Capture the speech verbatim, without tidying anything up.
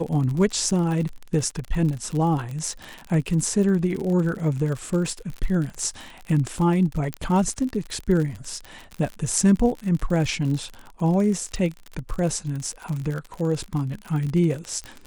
on which side this dependence lies, I consider the order of their first appearance, and find by constant experience that the simple impressions always take the precedence of their correspondent ideas,